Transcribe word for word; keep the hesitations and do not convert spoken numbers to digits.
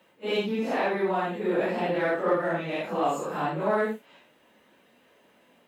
Thank you to everyone who attended our programming at Colossal Con North.